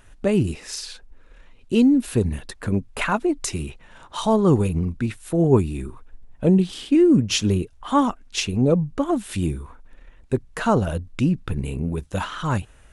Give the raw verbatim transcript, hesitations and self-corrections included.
space, infinite concavity hollowing before you and hugely arching above you, the colour deepening with the height.